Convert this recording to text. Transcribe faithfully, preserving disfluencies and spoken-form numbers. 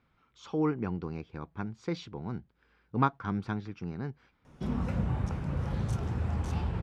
서울 명동에 개업한 세시봉은 음악 감상실 중에는